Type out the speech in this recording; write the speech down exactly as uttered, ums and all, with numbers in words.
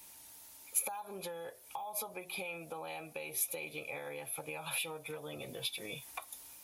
Stavanger also became the land-based staging area for the offshore drilling industry.